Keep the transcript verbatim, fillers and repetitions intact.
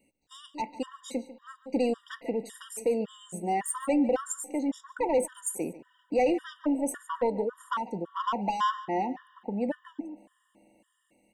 aqui a gente criou aquilo te fez feliz, né? Lembranças que a gente nunca vai esquecer. E aí, quando você falou do fato do trabalho, né? A comida